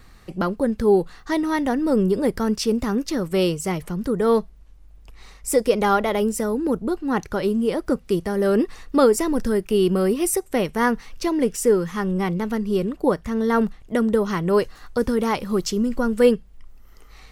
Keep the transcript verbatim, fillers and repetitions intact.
bóng quân thù, hân hoan đón mừng những người con chiến thắng trở về giải phóng thủ đô. Sự kiện đó đã đánh dấu một bước ngoặt có ý nghĩa cực kỳ to lớn, mở ra một thời kỳ mới hết sức vẻ vang trong lịch sử hàng ngàn năm văn hiến của Thăng Long, Đông Đô Hà Nội ở thời đại Hồ Chí Minh quang vinh.